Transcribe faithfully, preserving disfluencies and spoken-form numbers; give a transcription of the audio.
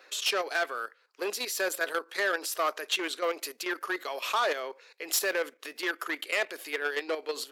show ever, Lindsay says that her parents thought that she was going to Deer Creek, Ohio, instead of the Deer Creek Amphitheater in Noblesville.